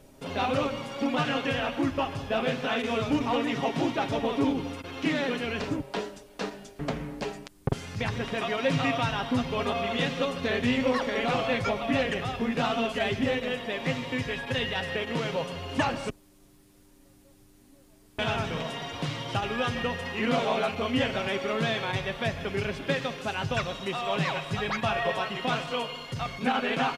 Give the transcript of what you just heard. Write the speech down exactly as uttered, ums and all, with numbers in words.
Cabrón, tu madre no tiene la culpa de haber traído al mundo un hijo puta como tú. ¿Quién coño eres tú? Me haces ser violento y para tu conocimiento te digo que no te conviene. Cuidado que ahí viene el cemento y te estrellas de nuevo. Falso. Saludando y luego hablando mierda, no hay problema. En efecto, mi respeto para todos mis colegas. Sin embargo, para ti falso, nada de nada.